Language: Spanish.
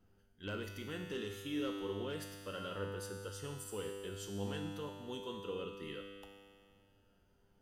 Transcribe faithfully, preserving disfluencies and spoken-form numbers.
La vestimenta elegida por West para la representación fue, en su momento, muy controvertida.